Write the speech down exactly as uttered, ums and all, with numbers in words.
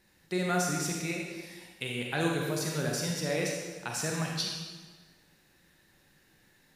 tema se dice que eh, algo que fue haciendo la ciencia es hacer más chicos